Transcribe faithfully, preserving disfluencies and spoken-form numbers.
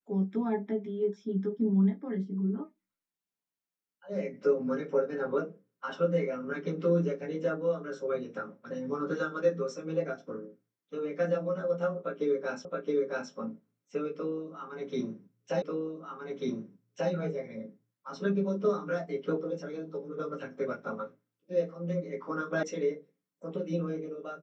কত আড্ডা দিয়েছি, তো কি মনে পড়ে সেগুলো? আরে একদম মনে পড়বে না বল। আসলে দেখ, আমরা কিন্তু যেখানেই যাব আমরা সবাই যেতাম, মানে এমন হতো যে আমাদের দশে মিলে কাজ করবো। কেউ একা যাবো না কোথাও, বা কেউ একা আসবো, বা কেউ একা আসবো না। সে হয়তো আহ, মানে কি চাই তো আহ, মানে কি চাই হয়ে যাক না কেন। আসলে কি বলতো, আমরা একে অপরকে ছাড়া কিন্তু তখন হয়তো আমরা থাকতে পারতাম না। কিন্তু এখন দেখ, এখন আমরা ছেড়ে কত দিন হয়ে গেল, বা